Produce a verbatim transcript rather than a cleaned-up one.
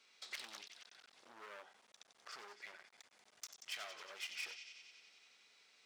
or a codependent child relationship.